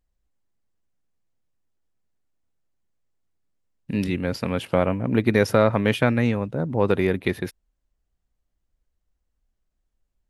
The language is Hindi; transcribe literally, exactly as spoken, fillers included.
जी मैं समझ पा रहा हूँ मैम, लेकिन ऐसा हमेशा नहीं होता है, बहुत रेयर केसेस।